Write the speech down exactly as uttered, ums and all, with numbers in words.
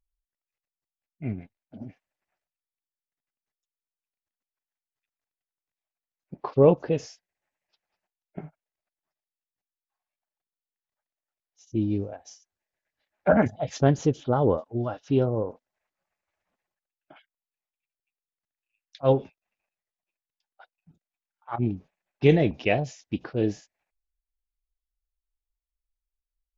음, crocus, C U S. Expensive flower. Oh, I feel. Oh, I'm gonna guess because